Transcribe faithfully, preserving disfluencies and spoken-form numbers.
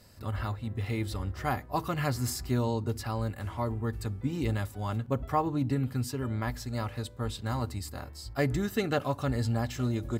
on how he behaves on track. Ocon has the skill, the talent, and hard work to be in F one, but probably didn't consider maxing out his personality stats. I do think that Ocon is naturally a good